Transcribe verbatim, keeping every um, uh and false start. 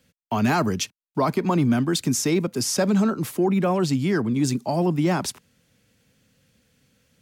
On average, Rocket Money members can save up to seven hundred forty dollars a year when using all of the app's